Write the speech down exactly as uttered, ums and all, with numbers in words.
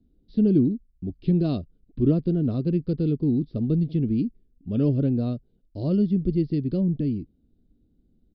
రచనలు ముఖ్యంగా పురాతన నాగరికతలకు సంబంధించినవి మనోహరంగా ఆలోచింపజేసేవిగా ఉంటాయి.